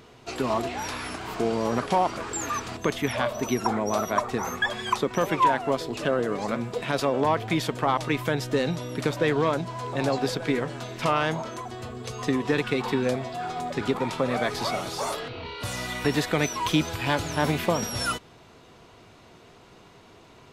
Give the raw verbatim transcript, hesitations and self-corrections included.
dog for an apartment, but you have to give them a lot of activity. So a perfect Jack Russell Terrier owner has a large piece of property fenced in because they run and they'll disappear. Time to dedicate to them, to give them plenty of exercise. They're just going to keep ha having fun.